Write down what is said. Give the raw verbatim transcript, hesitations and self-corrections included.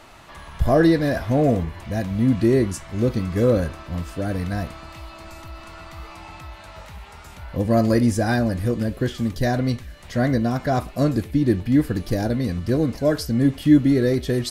Partying at home. That new Diggs looking good on Friday night. Over on Ladies Island, Hilton Head Christian Academy trying to knock off undefeated Buford Academy, and Dylan Clark's the new Q B at H H